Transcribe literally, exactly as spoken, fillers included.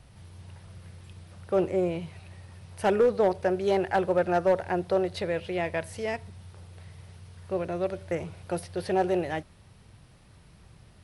Con, eh, saludo también al gobernador Antonio Echeverría García, gobernador de, constitucional de Nayarit.